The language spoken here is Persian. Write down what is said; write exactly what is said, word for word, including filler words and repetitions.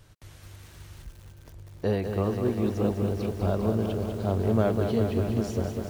گاز بگیر زبونت رو پروانه جان، همه مردا که اینجوری نیستن.